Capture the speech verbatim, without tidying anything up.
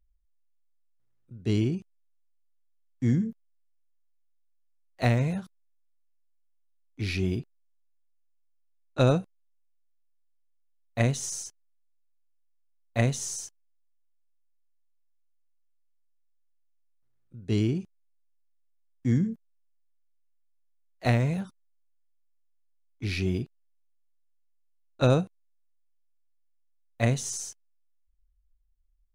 B U R G E S S B U R G E S